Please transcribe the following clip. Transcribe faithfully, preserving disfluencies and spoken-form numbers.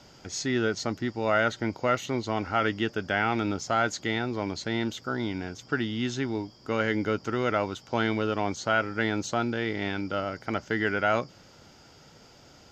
I see that some people are asking questions on how to get the down and the side scans on the same screen. It's pretty easy. We'll go ahead and go through it. I was playing with it on Saturday and Sunday and uh, kind of figured it out.